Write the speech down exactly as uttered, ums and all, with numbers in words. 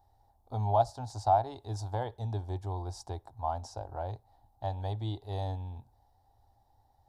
in Western society, it's a very individualistic mindset, right? And maybe in